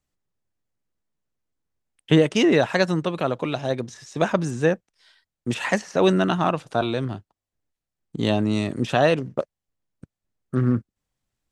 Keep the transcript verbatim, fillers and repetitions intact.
هي اكيد هي حاجه تنطبق على كل حاجه، بس السباحه بالذات مش حاسس قوي ان انا هعرف اتعلمها. يعني مش عارف بقى. مهم.